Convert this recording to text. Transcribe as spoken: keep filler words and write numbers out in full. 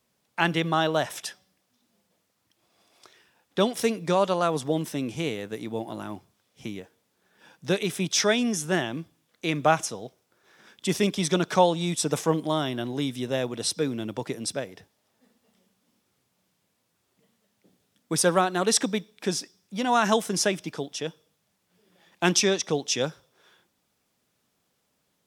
and in my left. Don't think God allows one thing here that he won't allow here. That if he trains them in battle, do you think he's going to call you to the front line and leave you there with a spoon and a bucket and spade? We said, right, now this could be, because you know our health and safety culture and church culture,